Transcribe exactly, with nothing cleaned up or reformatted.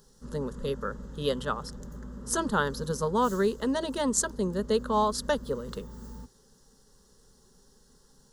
thing with paper, he and Jost. Sometimes it is a lottery, and then again something that they call speculating.